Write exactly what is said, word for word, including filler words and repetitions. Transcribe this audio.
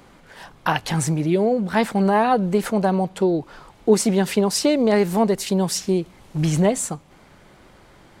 à quinze millions. Bref, on a des fondamentaux aussi bien financiers, mais avant d'être financiers, business,